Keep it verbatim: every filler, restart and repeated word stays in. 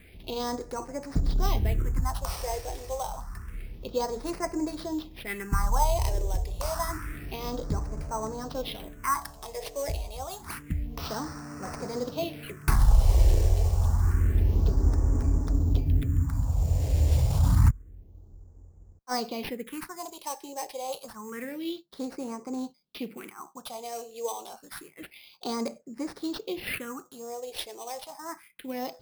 And don't forget to subscribe by clicking that subscribe button below. If you have any case recommendations, send them my way. I would love to hear them. And don't forget to follow me on social at underscore Annie Elise. So, let's get into the case. Alright guys, so the case we're going to be talking about today is literally Casey Anthony two point oh, which I know you all know who she is. And this case is so eerily similar to her to where